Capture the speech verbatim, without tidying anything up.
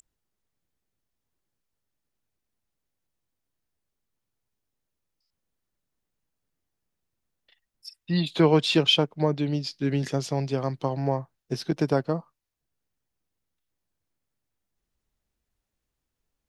Si je te retire chaque mois deux mille, deux mille cinq cents dirhams par mois, est-ce que tu es d'accord?